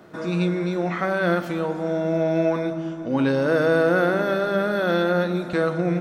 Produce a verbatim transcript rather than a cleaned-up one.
يحافظون أولئك هم